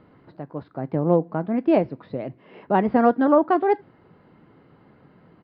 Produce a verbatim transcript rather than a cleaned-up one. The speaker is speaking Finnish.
Koska et ole loukkaantuneet Jeesukseen, vaan ne sanoo, että ne on loukkaantuneet